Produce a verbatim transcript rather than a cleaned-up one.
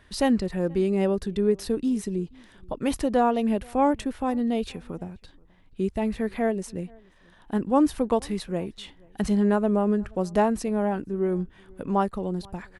resented her being able to do it so easily, but Mister Darling had far too fine a nature for that. He thanked her carelessly, and once forgot his rage, and in another moment was dancing around the room with Michael on his back.